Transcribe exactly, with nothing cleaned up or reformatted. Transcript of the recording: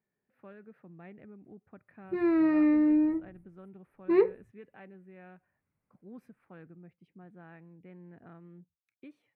Folge vom Mein M M O-Podcast. Warum ist es eine besondere Folge? Es wird eine sehr große Folge, möchte ich mal sagen, denn ähm, ich